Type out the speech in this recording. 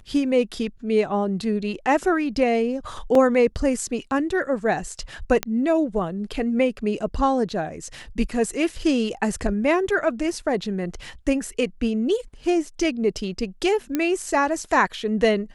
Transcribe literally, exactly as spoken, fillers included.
He may keep me on duty every day or may place me under arrest, but no one can make me apologize, because if he, as commander of this regiment, thinks it beneath his dignity to give me satisfaction, then